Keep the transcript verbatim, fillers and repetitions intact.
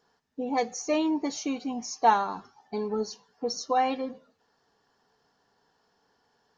He had seen "The Shooting Star" and was persuaded.